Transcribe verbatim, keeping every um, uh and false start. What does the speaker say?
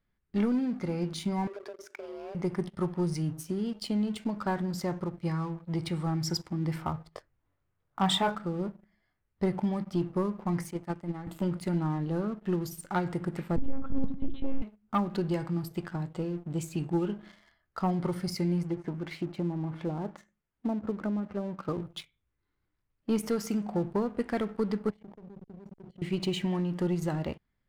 Luni întregi nu am putut scrie decât propoziții ce nici măcar nu se apropiau de ce voiam să spun de fapt. Așa că, precum o tipă cu anxietate înalt funcțională, plus alte câteva diagnostice, autodiagnosticate, desigur, ca un profesionist de săvârșit ce m-am aflat, m-am programat la un coach. Este o sincopă pe care o pot depăși cu obiective specifice și monitorizare,